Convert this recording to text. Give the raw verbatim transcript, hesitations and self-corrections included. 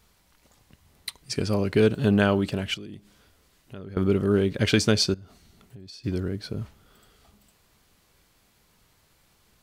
These guys all look good. And now we can actually, now that we have a bit of a rig, actually it's nice to maybe see the rig. So